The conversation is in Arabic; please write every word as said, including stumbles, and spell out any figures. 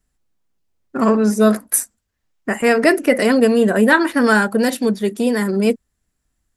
اه بالظبط. لا هي بجد كانت ايام جميله، اي نعم احنا ما كناش مدركين اهميه.